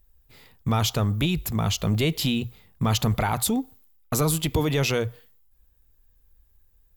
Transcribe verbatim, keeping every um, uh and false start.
máš tam byt, máš tam deti, máš tam prácu a zrazu ti povedia, že